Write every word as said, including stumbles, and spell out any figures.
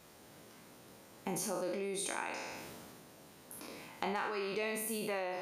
until the glue's dried. And that way you don't see the